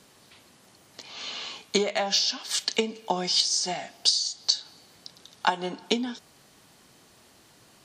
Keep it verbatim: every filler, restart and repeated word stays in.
Er erschafft in euch selbst einen inneren